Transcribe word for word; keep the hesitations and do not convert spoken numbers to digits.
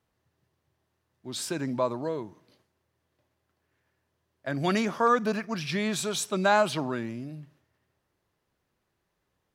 was sitting by the road. And when he heard that it was Jesus the Nazarene,